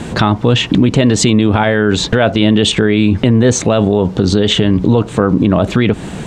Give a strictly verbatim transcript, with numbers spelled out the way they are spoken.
accomplish. We tend to see new hires throughout the industry in this level of position look for, you know, a three to